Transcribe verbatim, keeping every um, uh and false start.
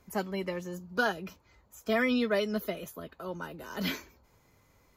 suddenly there's this bug staring you right in the face, like, oh my god.